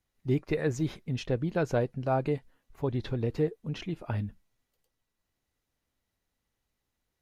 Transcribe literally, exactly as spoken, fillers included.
legte er sich in stabiler Seitenlage vor die Toilette und schlief ein.